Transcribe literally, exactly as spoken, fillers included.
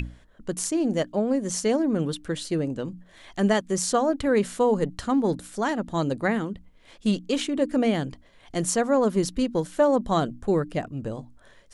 But seeing that only the sailorman was pursuing them, and that this solitary foe had tumbled flat upon the ground, he issued a command, and several of his people fell upon poor Cap'n Bill,